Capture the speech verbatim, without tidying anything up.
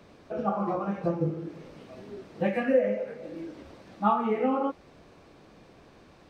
ನಮ್ಮ ಗಮನಕ್ಕೆ ತಂದರು. ಯಾಕಂದ್ರೆ ನಾವು ಏನೋ